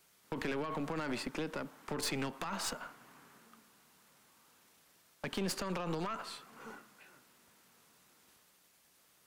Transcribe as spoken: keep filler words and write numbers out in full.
porque le voy a comprar una bicicleta por si no pasa. ¿A quién está honrando más?